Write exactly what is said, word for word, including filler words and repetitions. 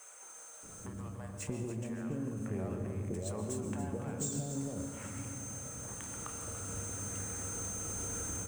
Two-dimensional reality is also timeless.